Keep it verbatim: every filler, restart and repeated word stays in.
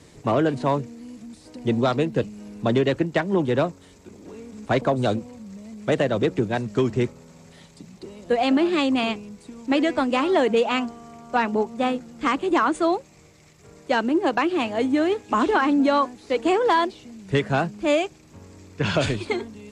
Mở lên soi, nhìn qua miếng thịt mà như đeo kính trắng luôn vậy đó. Phải công nhận mấy tay đầu bếp Trường Anh cừ thiệt. Tụi em mới hay nè. Mấy đứa con gái lười đi ăn, toàn buộc dây, thả cái giỏ xuống, chờ mấy người bán hàng ở dưới bỏ đồ ăn vô rồi kéo lên. Thiệt hả? Thiệt. Trời.